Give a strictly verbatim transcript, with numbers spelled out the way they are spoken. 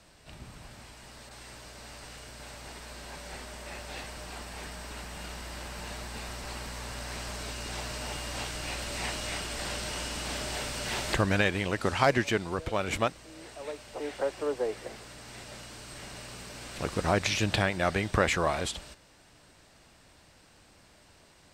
Terminating liquid hydrogen replenishment. Pressurization. Liquid hydrogen tank now being pressurized.